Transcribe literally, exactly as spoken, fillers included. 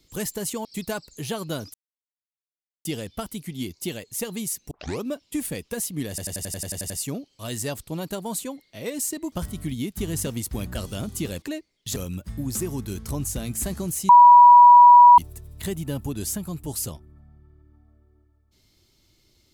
Prestations, tu tapes jardin particulier service point com, tu fais ta simulation, réserve ton intervention et c'est beau. particulier service point cardin clé jom ou zéro deux trente-cinq cinquante-six crédit d'impôt de cinquante pour cent.